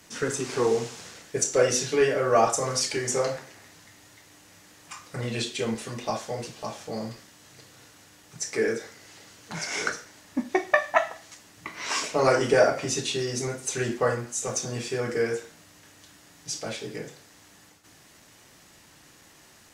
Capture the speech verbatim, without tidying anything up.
Pretty cool. It's basically a rat on a scooter and you just jump from platform to platform. It's good. It's good. And like you get a piece of cheese and it's three points, that's when you feel good. Especially good.